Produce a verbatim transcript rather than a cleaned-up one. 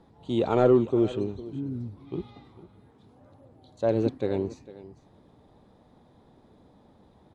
কি আনারুল কমিশন চার হাজার টাকা নিচ্ছে।